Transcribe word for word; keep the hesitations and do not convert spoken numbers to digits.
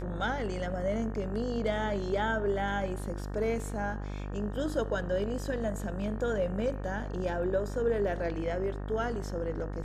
mal, y la manera en que mira y habla y se expresa. Incluso cuando él hizo el lanzamiento de Meta y habló sobre la realidad virtual y sobre lo que